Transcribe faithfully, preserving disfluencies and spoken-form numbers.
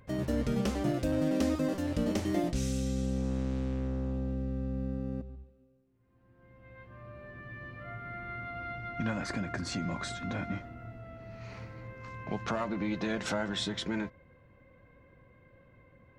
You know that's going to consume oxygen, don't you? We'll probably be dead five or six minutes.